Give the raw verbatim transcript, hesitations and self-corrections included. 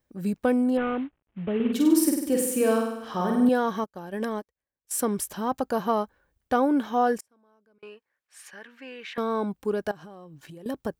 विपण्यां बैजूस् इत्यस्य हान्याः कारणात् संस्थापकः टौन्हाल् समागमे सर्वेषां पुरतः व्यलपत्।